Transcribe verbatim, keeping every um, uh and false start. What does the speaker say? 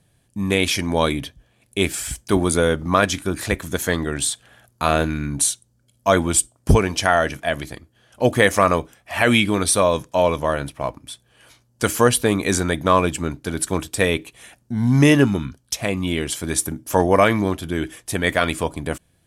nationwide, if there was a magical click of the fingers and I was put in charge of everything. Okay, Frano, how are you going to solve all of Ireland's problems? The first thing is an acknowledgement that it's going to take minimum ten years for this to, for what I'm going to do to make any fucking difference.